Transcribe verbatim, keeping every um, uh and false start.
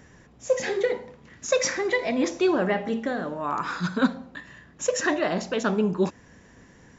six hundred six hundred and it's still a replica !wah! six hundred I expect something gold